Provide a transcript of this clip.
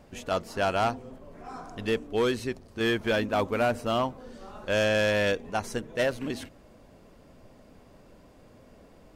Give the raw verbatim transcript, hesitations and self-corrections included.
do estado do Ceará, e depois teve a inauguração é, da centésima escola